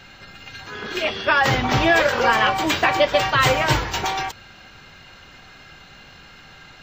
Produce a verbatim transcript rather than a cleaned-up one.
¡Vieja de mierda, la puta que te parió!